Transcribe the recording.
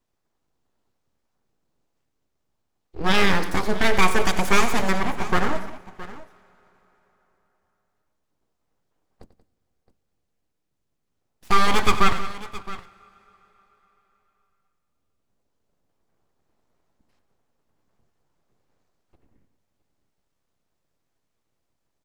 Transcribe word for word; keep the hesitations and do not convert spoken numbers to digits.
Wow, está súper interesante. ¿Te sabes el nombre, te acuerdas? Sí, ahora te acuerdas.